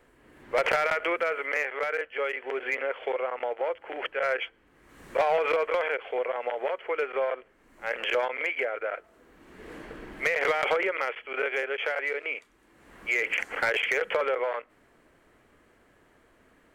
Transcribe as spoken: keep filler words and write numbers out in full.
و تردد از محور جایگزین خرم‌آباد کوهدشت و آزادراه خرم‌آباد فلزال انجام می گردد. محورهای مسدود غیر شریانی: یک. هشکر طالقان،